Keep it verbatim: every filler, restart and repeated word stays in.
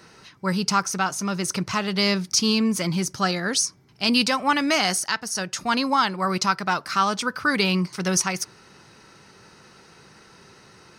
where he talks about some of his competitive teams and his players. And you don't want to miss episode twenty-one, where we talk about college recruiting for those high school.